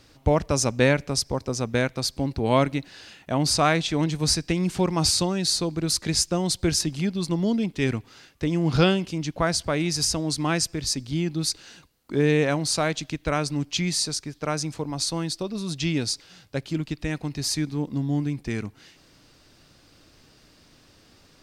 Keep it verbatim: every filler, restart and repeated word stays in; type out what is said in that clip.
portas abertas, portas abertas ponto org. É um site onde você tem informações sobre os cristãos perseguidos no mundo inteiro. Tem um ranking de quais países são os mais perseguidos. É um site que traz notícias, que traz informações todos os dias daquilo que tem acontecido no mundo inteiro.